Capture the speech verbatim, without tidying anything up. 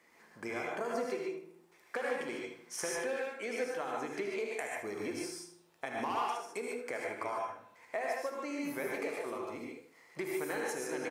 They are transiting. Currently, Saturn is transiting in Aquarius and Mars in Capricorn. As per the Vedic astrology, the finances and